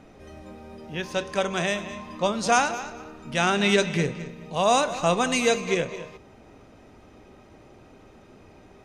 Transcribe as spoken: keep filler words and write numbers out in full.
ये सत्कर्म है। कौन सा? ज्ञान यज्ञ और हवन यज्ञ।